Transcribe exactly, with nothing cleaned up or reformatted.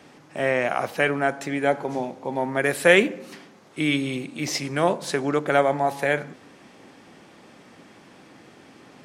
eh, hacer una actividad como, como os merecéis y, y si no, seguro que la vamos a hacer